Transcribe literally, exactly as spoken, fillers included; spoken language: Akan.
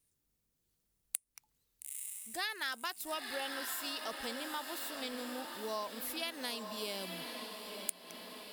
Ghana abatoɔ berɛ no si ɔpanim abosome no mu wɔ mfe anan biara mu.